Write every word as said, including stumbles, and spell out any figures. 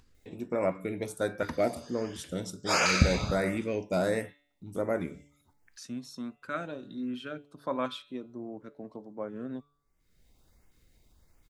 Tem que ir pra lá, porque a universidade tá quatro quilômetros de distância, tem, aí pra ir e voltar é um trabalhinho. Sim, sim. Cara, e já que tu falaste que é do Recôncavo Baiano,